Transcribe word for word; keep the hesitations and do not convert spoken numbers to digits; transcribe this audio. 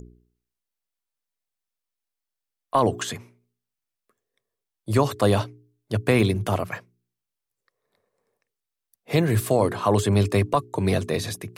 Aluksi. Johtaja ja peilin tarve. Henry Ford halusi miltei pakkomielteisesti